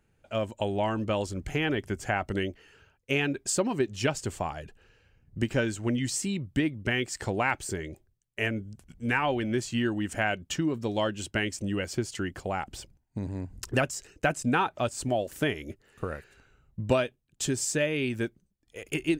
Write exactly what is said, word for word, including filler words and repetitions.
of alarm bells and panic that's happening, and some of it justified, because when you see big banks collapsing, and now in this year we've had two of the largest banks in U S history collapse. Mm-hmm. That's that's not a small thing. Correct. But to say that it,